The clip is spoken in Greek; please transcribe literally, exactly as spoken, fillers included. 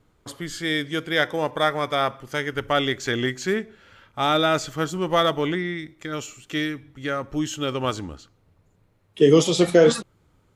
Μας πεις δύο-τρία ακόμα πράγματα που θα έχετε πάλι εξελίξει, αλλά σε ευχαριστούμε πάρα πολύ και, και για που ήσουν εδώ μαζί μας. Και εγώ σας ευχαριστώ.